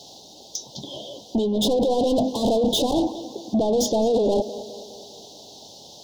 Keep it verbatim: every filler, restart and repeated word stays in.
Dinosauroaren arrautsa babes gabe geratu.